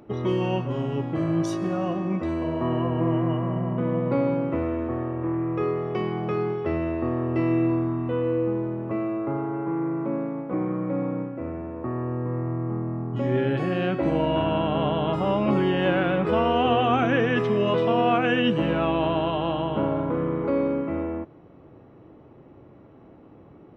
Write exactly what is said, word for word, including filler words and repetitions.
何不相长？月光连海着海洋。